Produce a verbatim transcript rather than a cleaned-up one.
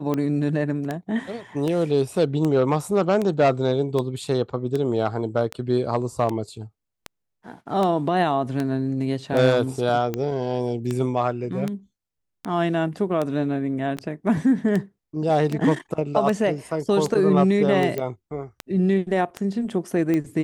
favori ünlülerimle. Evet, niye öyleyse bilmiyorum. Aslında ben de bir adrenalin dolu bir şey yapabilirim ya. Hani belki bir halı saha maçı. Aa, bayağı adrenalinli geçer Evet yalnız. ya, değil mi? Yani bizim Hı mahallede. hı. Aynen, çok adrenalin gerçekten. Ya helikopterle Ama şey, atlayırsan sonuçta korkudan ünlüyle atlayamayacaksın. Hı. ünlüyle yaptığın için çok sayıda